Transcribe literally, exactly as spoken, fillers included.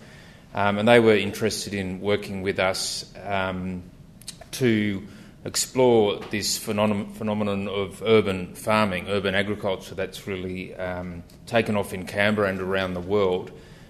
Um, and they were interested in working with us um, to explore this phenomenon, phenomenon of urban farming, urban agriculture that's really um, taken off in Canberra and around the world.